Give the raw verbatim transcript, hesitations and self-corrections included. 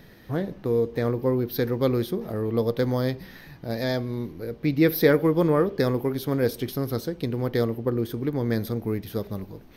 হয় তো তেওঁলোকৰ ৱেবছাইটৰ পৰা লৈছো আৰু লগতে মই পিডিএফ শ্বেয়াৰ কৰিব নোৱাৰো তেওঁলোকৰ কিছুমান ৰেষ্ট্ৰিকশনছ আছে কিন্তু মই তেওঁলোকৰ পৰা লৈছো বুলি মই মেনশন কৰি দিছো আপোনালোকক